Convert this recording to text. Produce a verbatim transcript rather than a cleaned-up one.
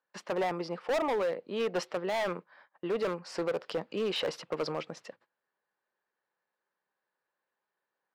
составляем из них формулы и доставляем людям сыворотки и счастье по возможности.